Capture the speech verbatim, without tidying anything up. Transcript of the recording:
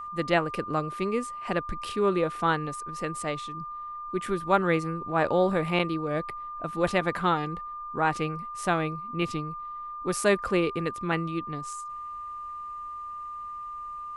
The delicate long fingers had a peculiar fineness of sensation, which was one reason why all her handiwork, of whatever kind, writing, sewing, knitting, was so clear in its minuteness.